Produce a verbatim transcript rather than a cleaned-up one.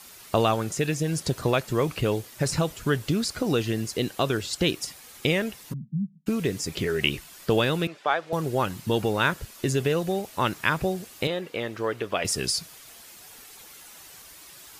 Allowing citizens to collect roadkill has helped reduce collisions in other states and food insecurity. The Wyoming five one one mobile app is available on Apple and Android devices.